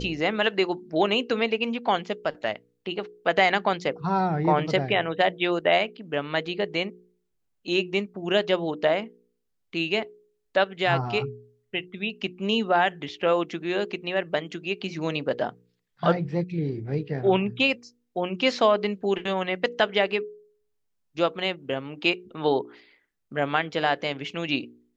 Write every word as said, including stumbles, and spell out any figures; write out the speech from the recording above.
चीज है, मतलब देखो वो नहीं तुम्हें, लेकिन ये कॉन्सेप्ट पता है, ठीक है, पता है ना कॉन्सेप्ट। हाँ ये तो पता कॉन्सेप्ट के है। अनुसार ये होता है कि ब्रह्मा जी का दिन, एक दिन पूरा जब होता है, ठीक है, तब हाँ जाके हाँ पृथ्वी कितनी बार डिस्ट्रॉय हो चुकी है और कितनी बार बन चुकी है किसी को नहीं पता। हाँ और एग्जैक्टली exactly, वही कह रहा हूँ मैं। उनके उनके सौ दिन पूरे होने पे तब जाके जो अपने ब्रह्म के वो ब्रह्मांड चलाते हैं विष्णु जी,